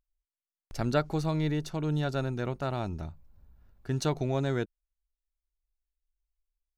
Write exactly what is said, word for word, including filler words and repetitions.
잠자코 성일이 철훈이 하자는 대로 따라한다. 근처 공원에 외